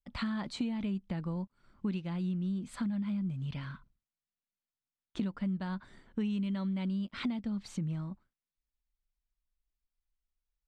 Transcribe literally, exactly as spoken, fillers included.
다 죄 아래 있다고 우리가 이미 선언하였느니라. 기록한 바 의인은 없나니 하나도 없으며